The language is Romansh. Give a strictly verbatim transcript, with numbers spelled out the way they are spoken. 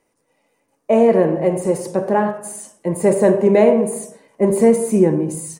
Eran en ses patratgs, en ses sentiments, en ses siemis.